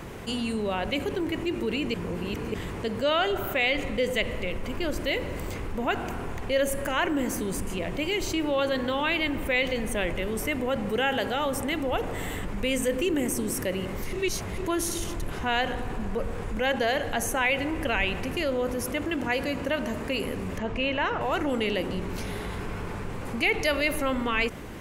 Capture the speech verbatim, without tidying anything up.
You are, देखो तुम कितनी बुरी देखोगी। द गर्ल फेल्ट डिजेक्टेड, ठीक है, उसने बहुत तिरस्कार महसूस किया, ठीक है। She was annoyed and felt insulted, उसे बहुत बुरा लगा, उसने बहुत बेइज्जती महसूस करी। Wish pushed her brother aside and cried, ठीक है, वो उसने अपने भाई को एक तरफ धके धकेला और रोने लगी। Get away from my